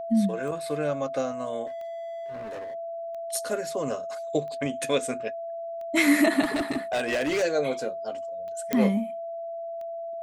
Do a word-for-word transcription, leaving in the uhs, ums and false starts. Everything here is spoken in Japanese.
うん。それはそれはまたあの、なんだろう、疲れそうな方向に行ってますね。あの、やりがいはもちろんあると思うんですけど。はい。